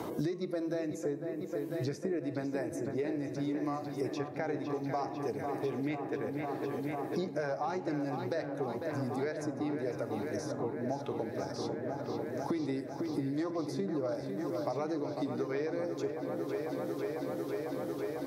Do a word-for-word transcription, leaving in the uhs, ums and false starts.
Le dipendenze, gestire le dipendenze di N-Team e cercare di combattere per mettere i, uh, item nel backlog di diversi team diventa complesso, molto complesso. Quindi il mio consiglio è parlate con chi il dovere.